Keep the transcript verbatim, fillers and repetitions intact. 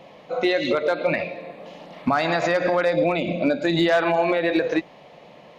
प्रत्येक घटक ने माइनस एक वडे गुणी अने त्रीजी हार में उमेरी एटले